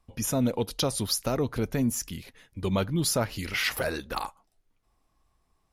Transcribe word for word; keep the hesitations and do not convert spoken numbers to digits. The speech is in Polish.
opisane od czasów starokreteńskich do Magnusa Hirschfelda.